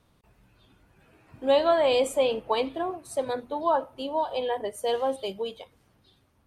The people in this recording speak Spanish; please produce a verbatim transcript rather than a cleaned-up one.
Luego de ese encuentro, se mantuvo activo en las reservas de Huila.